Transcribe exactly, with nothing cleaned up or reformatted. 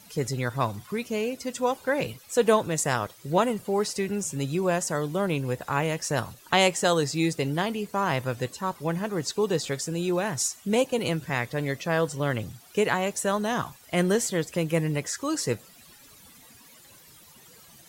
kids in your home, pre-K to twelfth grade. So don't miss out. One in four students in the U S are learning with I X L. I X L is used in ninety-five of the top one hundred school districts in the U S. Make an impact on your child's learning. Get I X L now. And listeners can get an exclusive